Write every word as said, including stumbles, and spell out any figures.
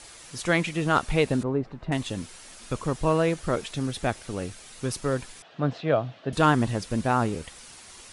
The stranger did not pay them the least attention, but Cropole approached him respectfully, whispered, "Monsieur, the diamond has been valued."